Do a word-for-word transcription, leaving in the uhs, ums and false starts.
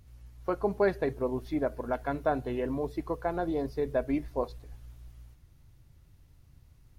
Fue compuesta y producida por la cantante y el músico canadiense David Foster.